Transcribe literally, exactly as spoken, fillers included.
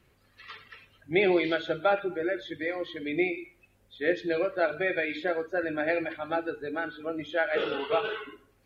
מיהו אם השבת הוא בליל שביום שמיני שיש נרות הרבה והאישה רוצה למהר מחמת הזמן שלא נשאר עת מרובה